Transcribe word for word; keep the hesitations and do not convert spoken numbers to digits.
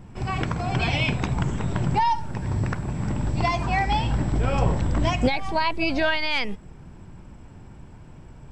You guys join in. Go! You guys hear me? No. Next, Next lap you join in.